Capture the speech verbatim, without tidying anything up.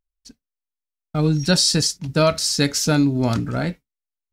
I will just say dot section one, right?